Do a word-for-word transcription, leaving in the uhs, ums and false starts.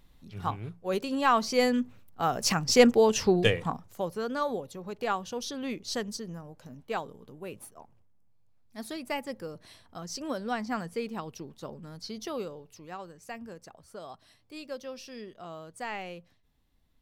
好、嗯，我一定要先呃抢先播出，好，否则呢我就会掉收视率，甚至呢我可能掉了我的位置哦。那所以在这个呃新闻乱象的这一条主轴呢，其实就有主要的三个角色、哦。第一个就是呃在